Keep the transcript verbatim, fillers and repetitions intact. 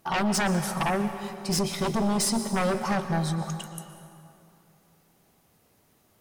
Einsame Frau, die sich regelmäßig neue Partner sucht.